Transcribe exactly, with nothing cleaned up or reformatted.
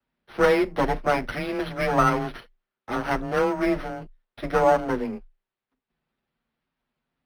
afraid that if my dream is realized, I'll have no reason to go on living.